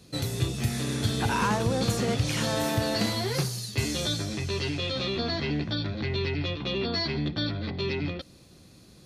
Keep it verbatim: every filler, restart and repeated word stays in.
I will take hers.